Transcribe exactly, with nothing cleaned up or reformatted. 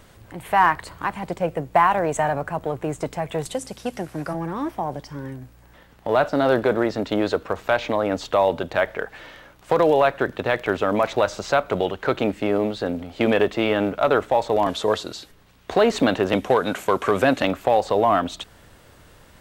In fact, I've had to take the batteries out of a couple of these detectors just to keep them from going off all the time. Well, that's another good reason to use a professionally installed detector. Photoelectric detectors are much less susceptible to cooking fumes and humidity and other false alarm sources. Placement is important for preventing false alarms.